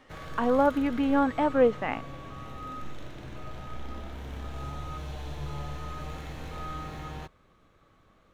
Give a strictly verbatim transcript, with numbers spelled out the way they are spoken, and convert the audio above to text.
I love you beyond everything.